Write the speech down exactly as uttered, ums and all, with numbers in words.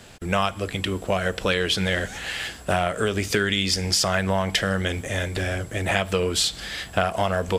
Not looking to acquire players in their uh, early thirties and sign long term and and uh, and have those uh, on our books.